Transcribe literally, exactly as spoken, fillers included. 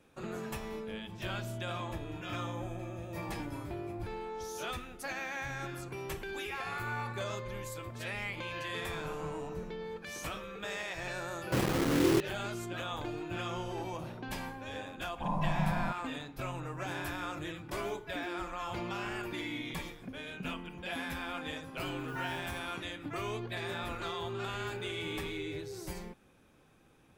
just don't know. Sometimes we all go through some changing. Some men just don't know. Been up and down and thrown around and broke down on my knees. Been up and down and thrown around and broke down on my knees.